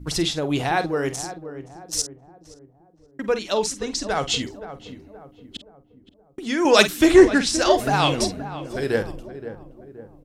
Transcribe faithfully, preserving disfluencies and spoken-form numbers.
conversation that we had where it's everybody else thinks about you. You, like, figure yourself out. Say that.